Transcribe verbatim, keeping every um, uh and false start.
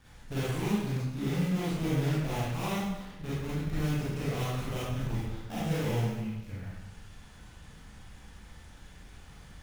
The Indians were then back on, they would appear that they are corruptible, and their own